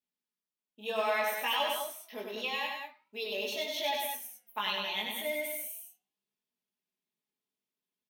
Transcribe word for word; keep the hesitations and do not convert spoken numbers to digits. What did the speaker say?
your spouse, career, relationships, finances,